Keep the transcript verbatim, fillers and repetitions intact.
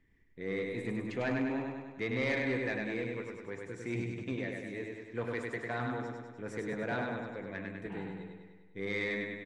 Eh, es de mucho ánimo, de nervio también, por supuesto, sí, y así es, lo festejamos, lo celebramos permanentemente. Eh,